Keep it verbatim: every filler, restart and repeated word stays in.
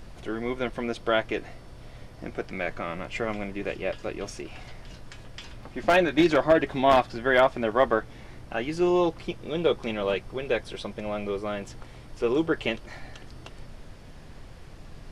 to remove them from this bracket and put them back on. Not sure how I'm going to do that yet, but you'll see. If you find that these are hard to come off, because very often they're rubber, uh, use a little window cleaner like Windex or something along those lines. It's a lubricant.